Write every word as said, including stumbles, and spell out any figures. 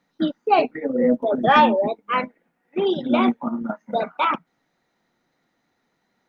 he said to the driver, and we left the taxi.